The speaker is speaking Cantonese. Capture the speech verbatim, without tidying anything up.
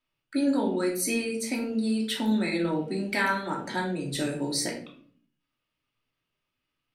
邊個會知青衣涌尾路邊間雲吞麵最好食